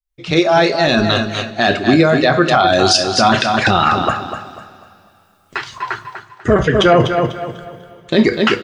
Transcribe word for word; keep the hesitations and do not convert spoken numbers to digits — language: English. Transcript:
K I N at we are dappertize dot com. Perfect, Joe. Thank you. Thank you.